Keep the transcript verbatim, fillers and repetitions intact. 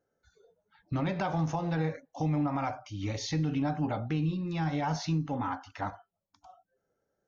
Non è da confondere come una malattia, essendo di natura benigna e asintomatica.